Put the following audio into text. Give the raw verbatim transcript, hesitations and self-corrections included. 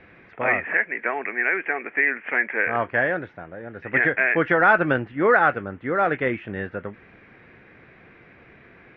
spot. I certainly don't. I mean, I was down the field trying to... Okay, I understand, I understand. But, yeah, you're, uh, but you're adamant, you're adamant, your allegation is that... The